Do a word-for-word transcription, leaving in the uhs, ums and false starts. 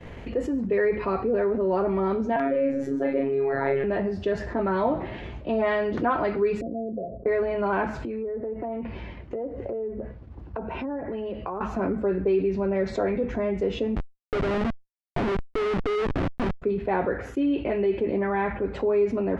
This is very popular with a lot of moms nowadays. This is like a newer item that has just come out, and not like recently, but fairly in the last few years, I think. This is apparently awesome for the babies when they're starting to transition. Fabric seat, and they can interact with toys when they're